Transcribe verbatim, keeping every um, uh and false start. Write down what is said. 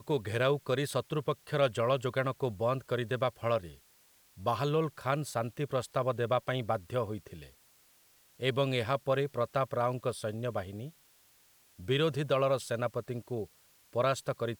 କୁ ଘେରାଉ କରି ଶତୃପକ୍ଷର ଜଳଯୋଗାଣକୁ ବନ୍ଦ କରିଦେବା ଫଳରେ ବାହ୍ଲୋଲ୍ ଖାନ୍ ଶାନ୍ତି ପ୍ରସ୍ତାବ ଦେବା ପାଇଁ ବାଧ୍ୟ ହୋଇଥିଲେ, ଏବଂ ଏହା ପରେ ପ୍ରତାପ ରାଓଙ୍କ ସୈନ୍ୟବାହିନୀ ବିରୋଧୀ ଦଳର ସେନାପତିଙ୍କୁ ପରାସ୍ତ କରି